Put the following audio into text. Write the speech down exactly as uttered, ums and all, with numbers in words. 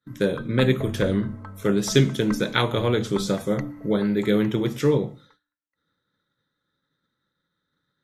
the medical term for the symptoms that alcoholics will suffer when they go into withdrawal.